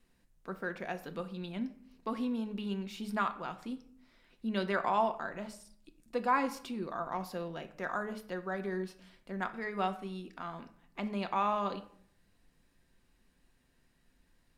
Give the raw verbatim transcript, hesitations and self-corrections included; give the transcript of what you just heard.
referred to as the bohemian. Bohemian being she's not wealthy. You know, they're all artists. The guys, too, are also, like, they're artists, they're writers, they're not very wealthy, um, and they all...